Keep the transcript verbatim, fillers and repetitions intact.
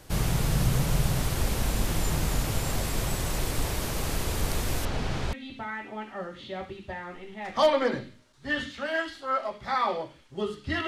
Bind on earth shall be bound in heaven. Hold a minute. This transfer of power was given